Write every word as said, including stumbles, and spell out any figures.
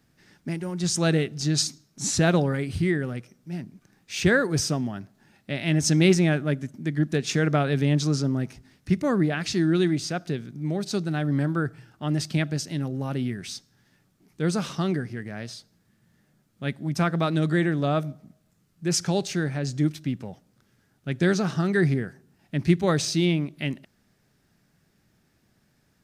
Man, don't just let it just settle right here. Like, man, share it with someone. And it's amazing, like the, the group that shared about evangelism, like people are re- actually really receptive, more so than I remember on this campus in a lot of years. There's a hunger here, guys. Like we talk about no greater love. This culture has duped people. Like there's a hunger here, and people are seeing and